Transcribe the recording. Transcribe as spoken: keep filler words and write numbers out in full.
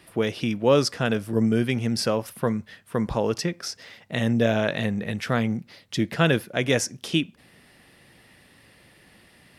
where he was kind of removing himself from from politics and uh, and and trying to kind of, I guess, keep